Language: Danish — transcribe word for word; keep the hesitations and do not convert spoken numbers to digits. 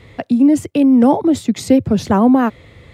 Og Ines enorme succes på slagmarken